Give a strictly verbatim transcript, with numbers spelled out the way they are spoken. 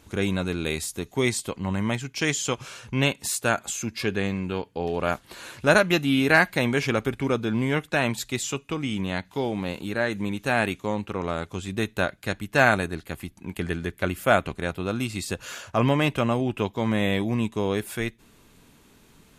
Ucraina dell'Est. Questo non è mai successo né sta succedendo ora. La rabbia di Iraq ha invece l'apertura del New York Times, che sottolinea come i raid militari contro la cosiddetta capitale del, cafi- del, del califfato creato dall'ISIS al momento hanno avuto come unico effetto